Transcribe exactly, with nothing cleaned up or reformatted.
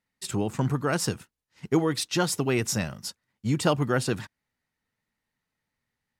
tool from Progressive. It works just the way it sounds. You tell Progressive